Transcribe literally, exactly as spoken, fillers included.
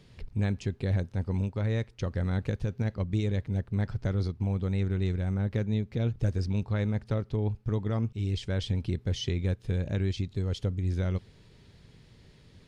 nem csökkenhetnek a munkahelyek, csak emelkedhetnek, a béreknek meghatározott módon évről évre emelkedniük kell, tehát ez munkahely megtartó program és versenyképességet erősítő vagy stabilizáló.